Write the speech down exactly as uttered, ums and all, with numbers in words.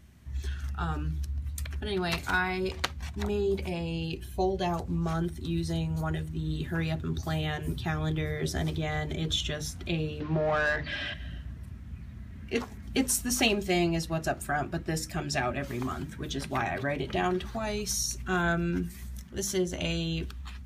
Um, but anyway, I made a fold out month using one of the Hurry Up and Plan calendars, and again, it's just a more, it, it's the same thing as what's up front, but this comes out every month, which is why I write it down twice. Um, this is a